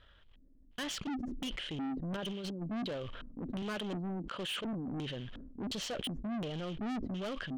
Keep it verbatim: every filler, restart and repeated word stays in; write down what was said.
Ask me to speak for you to Mademoiselle Didot, or to Mademoiselle Cochon even, or to such as they, and I'll greet and welcome